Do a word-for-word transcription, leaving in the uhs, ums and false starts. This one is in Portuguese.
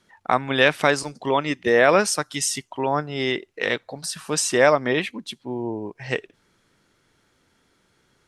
A mulher faz um clone dela, só que esse clone é como se fosse ela mesmo, tipo, re-